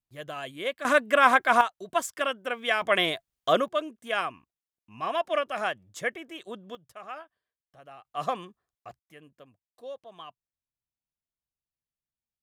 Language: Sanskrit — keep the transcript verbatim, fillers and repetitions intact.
यदा एकः ग्राहकः उपस्करद्रव्यापणे अनुपङ्क्त्यां मम पुरतः झटिति उद्बुद्धः तदा अहम् अत्यन्तं कोपमाप्तवान्।